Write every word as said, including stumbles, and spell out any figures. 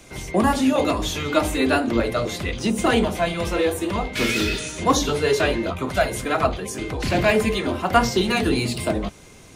同じ評価の就活生男女がいたとして、実は今採用されやすいのは女性です。もし女性社員が極端に少なかったりすると、社会責任を果たしていないと認識されます。